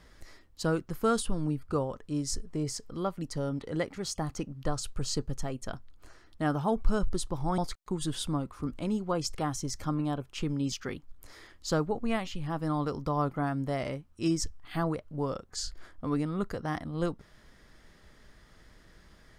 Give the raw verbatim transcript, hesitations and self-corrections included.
So the first one we've got is this lovely termed electrostatic dust precipitator. Now the whole purpose behind particles of smoke from any waste gases coming out of chimneys. So what we actually have in our little diagram there is how it works, and we're going to look at that in a little